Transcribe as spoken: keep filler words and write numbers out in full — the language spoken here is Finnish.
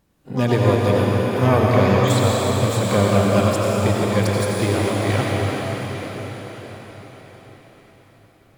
nelivuotinen hanke, jossa, jossa käydään tällaista pitkäkestoista dialogia.